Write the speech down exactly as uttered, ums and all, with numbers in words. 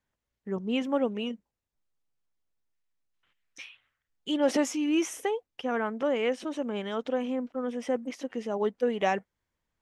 Lo mismo, lo mismo. Y no sé si viste que hablando de eso, se me viene otro ejemplo, no sé si has visto que se ha vuelto viral